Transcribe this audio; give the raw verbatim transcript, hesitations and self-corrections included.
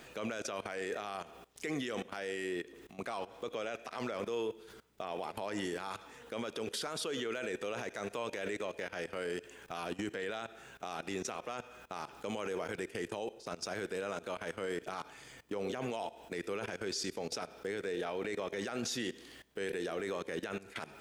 咁咧就係啊經驗係唔夠，不過咧膽量都啊還可以嚇。咁啊仲生需要咧嚟到咧係更多嘅呢個嘅係去啊預備啦、啊練習啦啊。咁我哋為佢哋祈禱，神使佢哋咧能夠係去啊用音樂嚟到咧係去侍奉神，俾佢哋有呢個嘅恩賜，俾佢哋有呢個嘅殷勤。